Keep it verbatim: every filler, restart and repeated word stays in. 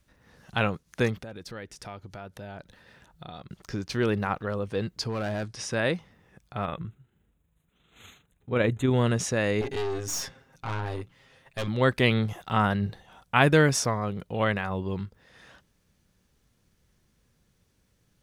I don't think that it's right to talk about that because um, it's really not relevant to what I have to say. Um, what I do want to say is I am working on either a song or an album